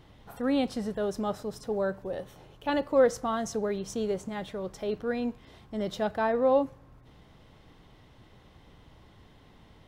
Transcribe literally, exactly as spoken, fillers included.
three inches of those muscles to work with. Kind of corresponds to where you see this natural tapering in the chuck eye roll.